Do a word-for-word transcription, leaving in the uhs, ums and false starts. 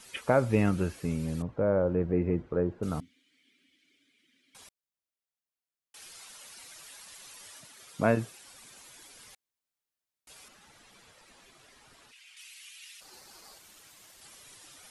ficar vendo, assim. Eu nunca levei jeito pra isso, não. Mas,